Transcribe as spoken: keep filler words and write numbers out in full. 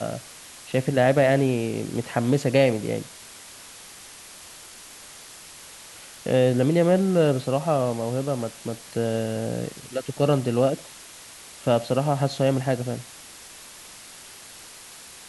شايف اللعيبه يعني متحمسه جامد يعني. آه، لامين يامال بصراحه موهبه ما ما ت- لا تقارن دلوقتي. فبصراحه حاسه هيعمل حاجه فعلا.